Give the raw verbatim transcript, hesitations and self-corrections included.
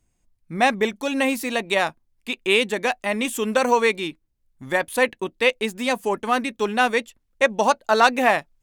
ਮੈਂ ਬਿਲਕੁਲ ਨਹੀਂ ਸੀ ਲੱਗਿਆ ਕਿ ਇਹ ਜਗ੍ਹਾ ਇੰਨੀ ਸੁੰਦਰ ਹੋਵੇਗੀ। ਵੈੱਬਸਾਈਟ ਉੱਤੇ ਇਸ ਦੀਆਂ ਫੋਟੋਆਂ ਦੀ ਤੁਲਨਾ ਵਿੱਚ ਇਹ ਬਹੁਤ ਅਲੱਗ ਹੈ!